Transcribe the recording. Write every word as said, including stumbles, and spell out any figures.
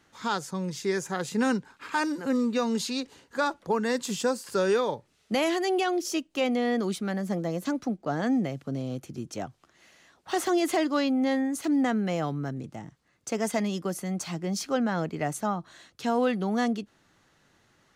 화성시에 사시는 한은경 씨가 보내주셨어요. 네, 한은경 씨께는 오십만 원 상당의 상품권 네, 보내드리죠. 화성에 살고 있는 삼남매의 엄마입니다. 제가 사는 이곳은 작은 시골 마을이라서 겨울 농한기